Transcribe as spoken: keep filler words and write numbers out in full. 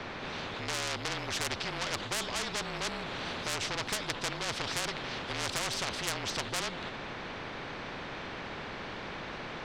من المشاركين، واقبال ايضا من شركاء للتنمية في الخارج ان يتوسع فيها مستقبلا.